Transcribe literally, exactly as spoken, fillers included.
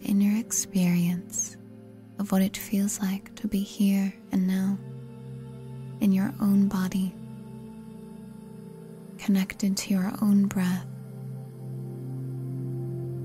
inner experience of what it feels like to be here and now, in your own body, connected to your own breath,